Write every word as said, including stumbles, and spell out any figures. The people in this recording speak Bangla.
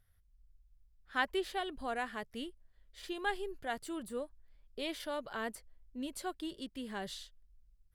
হাতিশাল ভরা হাতি, সীমাহীন প্রাচুর্য, এ সব আজ নিছকই ইতিহাস